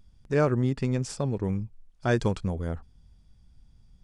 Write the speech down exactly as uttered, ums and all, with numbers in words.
They are meeting in some room. I don't know where.